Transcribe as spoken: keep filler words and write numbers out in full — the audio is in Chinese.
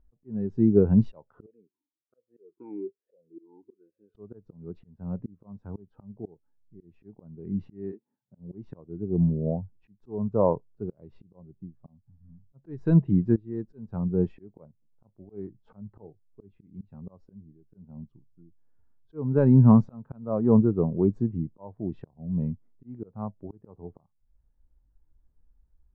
变得是一个很小颗粒，它只有在肿瘤或者是说在肿瘤潜藏的地方才会穿过血管的一些很微小的这个膜去作用到这个癌细胞的地方。嗯、那对身体这些正常的血管，它不会穿透，会去影响到身体的正常组织。所以我们在临床上看到用这种微脂体包覆小红莓，第一个它不会掉头发，